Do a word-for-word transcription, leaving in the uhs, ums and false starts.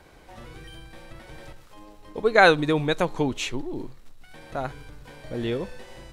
Obrigado, me deu um Metal Coat. Uh, tá, valeu.